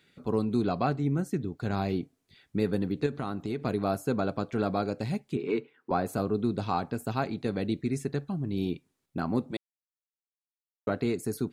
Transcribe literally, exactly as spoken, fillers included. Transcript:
පොරොන්දු ලබා දීම සිදු කරයි. මේ වන විට ප්‍රාන්තයේ පරිවාස බලපත්‍ර ලබාගත හැක්කේ වයස අවුරුදු දහඅට සහ ඊට වැඩි පිරිසට පමණි. නමුත් රටේ සෙසු